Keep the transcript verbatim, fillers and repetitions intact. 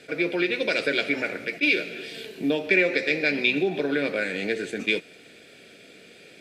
partido político para hacer la firma respectiva. No creo que tengan ningún problema para, en ese sentido.